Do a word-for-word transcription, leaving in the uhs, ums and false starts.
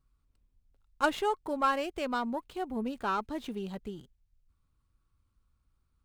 અશોક કુમારે તેમાં મુખ્ય ભૂમિકા ભજવી હતી.